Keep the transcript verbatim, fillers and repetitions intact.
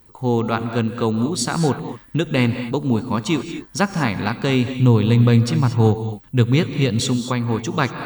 Hồ đoạn gần cầu Ngũ xã một, nước đen bốc mùi khó chịu, rác thải lá cây nổi lênh bênh trên mặt hồ. Được biết hiện xung quanh hồ Trúc Bạch